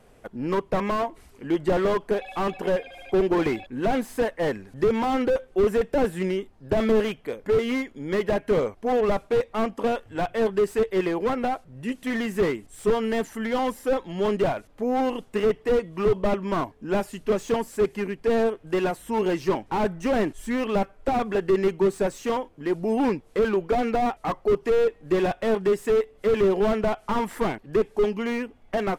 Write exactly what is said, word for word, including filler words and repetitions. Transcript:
notamment le dialogue entre Congolais. L'A N C L demande aux États-Unis d'Amérique, pays médiateur pour la paix entre la R D C et le Rwanda, d'utiliser son influence mondiale pour traiter globalement la situation sécuritaire de la sous-région. Adjoint sur la table de négociations le Burundi et l'Ouganda à côté de la R D C et le Rwanda, afin de conclure un accord